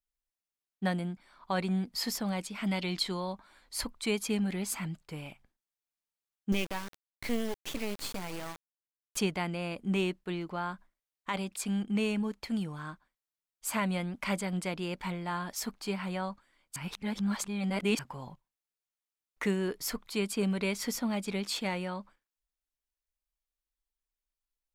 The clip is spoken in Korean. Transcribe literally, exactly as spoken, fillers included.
너는 어린 수송아지 하나를 주어 속죄 제물을 삼되 내가 그 피를 취하여 제단의 네 뿔과 아래층 네 모퉁이와 사면 가장자리에 발라 속죄하여 자히라히마슬나 내고 그 속죄 제물의 수송아지를 취하여